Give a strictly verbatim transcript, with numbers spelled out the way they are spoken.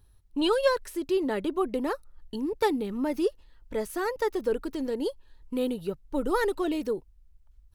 New York city నడిబొడ్డున ఇంత నెమ్మది, ప్రశాంతత దొరుకుతుందని నేను ఎప్పుడూ అనుకోలేదు!